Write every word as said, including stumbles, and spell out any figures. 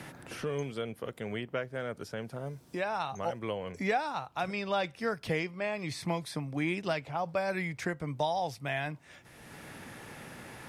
Shrooms and fucking weed back then at the same time? Yeah. Mind blowing. Yeah. I mean, like, you're a caveman. You smoke some weed. Like, how bad are you tripping balls, man?